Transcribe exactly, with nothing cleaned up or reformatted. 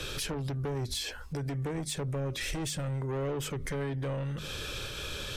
Debates. The debates about Hsing were also carried on